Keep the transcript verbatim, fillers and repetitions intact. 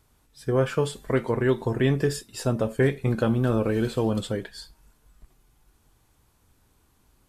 Ceballos recorrió Corrientes y Santa Fe en camino de regreso a Buenos Aires.